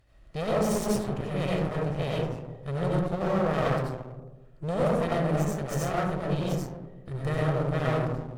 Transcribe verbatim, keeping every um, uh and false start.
This is prepared for the gate, and look forward, north and east and south and east, and down the ground.